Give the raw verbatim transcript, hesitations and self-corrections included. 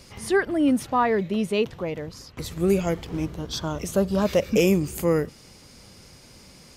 certainly inspired these eighth graders. It's really hard to make that shot. It's like you have to aim for